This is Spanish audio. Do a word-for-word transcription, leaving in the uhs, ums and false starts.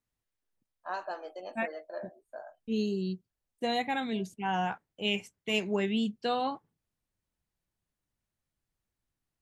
Ah, también tenía cebolla caramelizada. Y cebolla caramelizada, este huevito,